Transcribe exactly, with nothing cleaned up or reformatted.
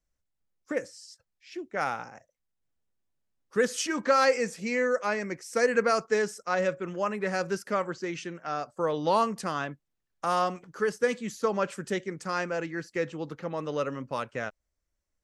Chris Shukai. Chris Shukai is here. I am excited about this. I have been wanting to have this conversation uh, for a long time. Um, Chris, thank you so much for taking time out of your schedule to come on the Letterman podcast.